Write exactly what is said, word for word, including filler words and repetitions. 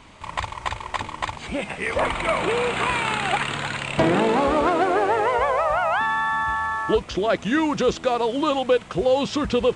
Yeah, here we go. Looks like you just got a little bit closer to the